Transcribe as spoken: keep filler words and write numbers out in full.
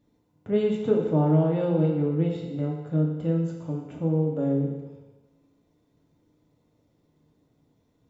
Please look for Royal when you reach Narcotics Control Bureau.